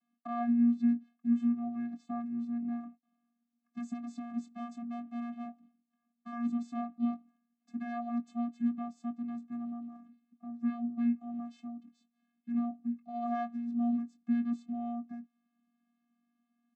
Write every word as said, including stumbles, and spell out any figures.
All music, you should know where to start using now. This episode is sponsored by BetterHelp. Guys, what's up? Look, today I want to talk to you about something that's been on my mind. A real weight on my shoulders. You know, we all have these moments, big or small, that